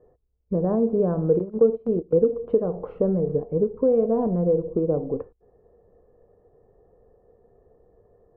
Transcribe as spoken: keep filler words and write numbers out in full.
erangi ya muringoki erikukira kushemeza erikwera nana erikwiragura.